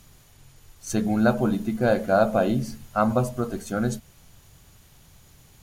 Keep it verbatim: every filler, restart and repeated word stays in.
Según la política de cada país, ambas protecciones